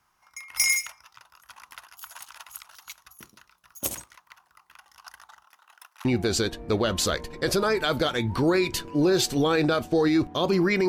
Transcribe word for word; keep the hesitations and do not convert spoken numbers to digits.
You visit the website. And tonight I've got a great list lined up for you. I'll be reading